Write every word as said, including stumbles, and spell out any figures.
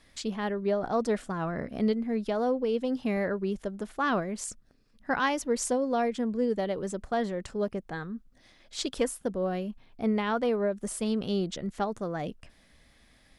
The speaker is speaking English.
She had a real elderflower, and in her yellow waving hair a wreath of the flowers. Her eyes were so large and blue that it was a pleasure to look at them. She kissed the boy, and now they were of the same age and felt alike.